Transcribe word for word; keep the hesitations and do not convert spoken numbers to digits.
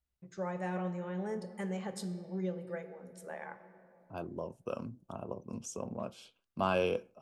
drive out on the island, and they had some really great ones there. I love them. I love them so much. My